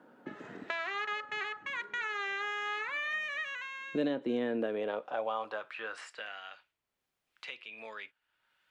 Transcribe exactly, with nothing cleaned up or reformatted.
Then at the end, I mean, I, I wound up just uh, taking more